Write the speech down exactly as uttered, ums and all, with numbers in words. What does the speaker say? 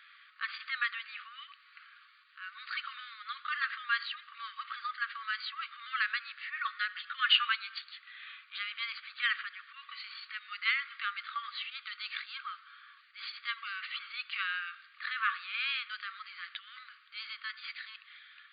Un système à deux niveaux, euh, montrer comment on encode l'information, comment on représente l'information et comment on la manipule en appliquant un champ magnétique. Et j'avais bien expliqué à la fin du cours que ces systèmes modèles nous permettra ensuite de décrire des systèmes physiques très variés, notamment des atomes, des états discrets